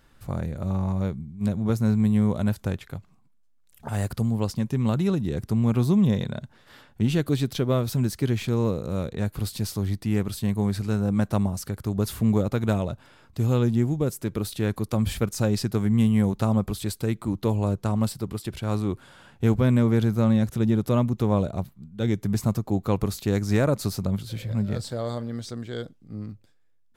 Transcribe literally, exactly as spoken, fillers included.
Faj. A ne, vůbec nezmiňuju NFTčka. A jak tomu vlastně ty mladí lidi, jak tomu rozumějí, ne? Víš, jako, že třeba jsem vždycky řešil, jak prostě složitý je prostě někomu vysvětlit MetaMask, jak to vůbec funguje a tak dále. Tyhle lidi vůbec, ty prostě jako tam švrcají, si to vyměňují, tamhle prostě stejku, tohle, tamhle si to prostě přehazují. Je úplně neuvěřitelné, jak ty lidi do toho nabutovali. A Dagi, ty bys na to koukal prostě jak z jara, co se tam prostě všechno děje. Já si ale hlavně myslím, že... Mm,